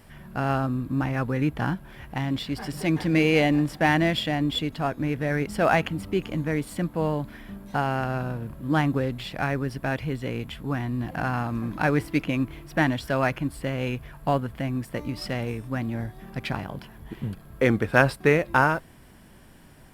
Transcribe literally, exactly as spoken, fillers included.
um, my abuelita, and she used to sing to me in Spanish, and she taught me very, so I can speak in very simple uh, language. I was about his age when um, I was speaking Spanish, so I can say all the things that you say when you're a child. Empezaste a